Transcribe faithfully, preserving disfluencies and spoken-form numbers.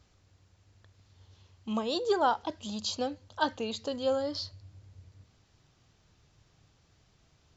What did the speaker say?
мои дела отлично а ты что делаешь